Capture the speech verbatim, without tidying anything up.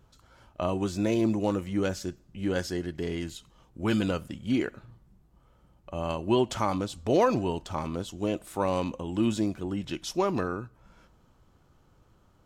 uh, was named one of U S A, U S A Today's Women of the Year. Uh, Will Thomas, born Will Thomas, went from a losing collegiate swimmer